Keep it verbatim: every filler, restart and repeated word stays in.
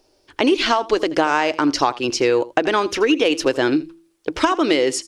I need help with a guy I'm talking to. I've been on three dates with him. The problem is,